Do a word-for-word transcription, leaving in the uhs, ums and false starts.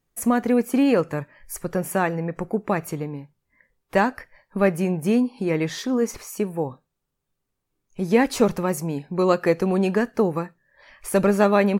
осматривать риэлтор с потенциальными покупателями. Так в один день я лишилась всего. Я, черт возьми, была к этому не готова. С образованием